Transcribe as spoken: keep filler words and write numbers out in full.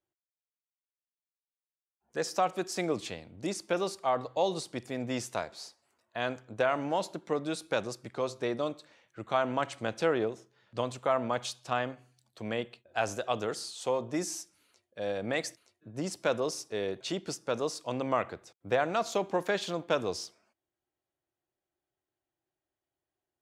Let's start with single chain. These pedals are the oldest between these types. And they are mostly produced pedals because they don't require much material, don't require much time to make as the others. So this uh, makes these pedals uh, cheapest pedals on the market. They are not so professional pedals.